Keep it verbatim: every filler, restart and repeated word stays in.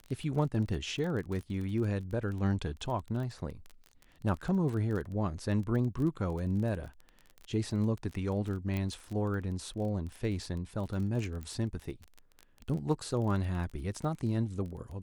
If you want them to share it with you, you had better learn to talk nicely. Now come over here at once and bring Bruco and Meta." Jason looked at the older man's florid and swollen face and felt a measure of sympathy. "Don't look so unhappy. It's not the end of the world.